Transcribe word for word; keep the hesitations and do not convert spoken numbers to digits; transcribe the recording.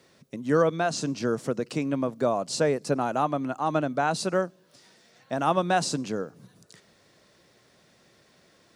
And you're a messenger for the kingdom of God. Say it tonight. I'm an, I'm an ambassador and I'm a messenger